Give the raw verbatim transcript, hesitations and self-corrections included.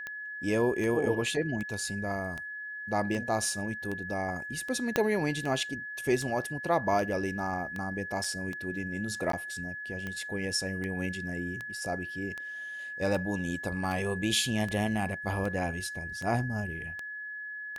E eu, eu, eu Pô, gostei muito, assim, da, da ambientação e tudo, da... Especialmente a Unreal Engine, eu acho que fez um ótimo trabalho ali na, na ambientação e tudo, e, e nos gráficos, né? Porque a gente conhece a Unreal Engine aí e sabe que ela é bonita, mas o bichinho é danada pra rodar, viu, Thales? Ai, Maria.